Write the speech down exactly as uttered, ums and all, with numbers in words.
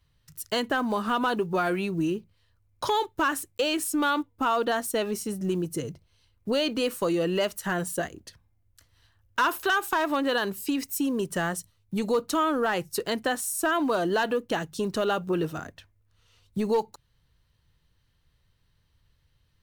enter Muhammadu Buhari way, come pass Aceman Powder Services Limited, wey dey for your left hand side. After five hundred fifty meters, you go turn right to enter Samuel Ladoke Akintola Boulevard. You go